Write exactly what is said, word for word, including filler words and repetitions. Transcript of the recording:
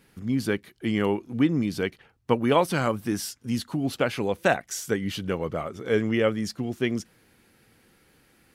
music, you know, wind music, but we also have this these cool special effects that you should know about. And we have these cool things.